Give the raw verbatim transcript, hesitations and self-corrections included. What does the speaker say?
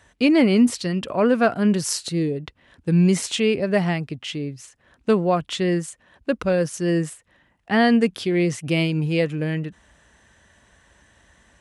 In an instant, Oliver understood the mystery of the handkerchiefs, the watches, the purses, and the curious game he had learned.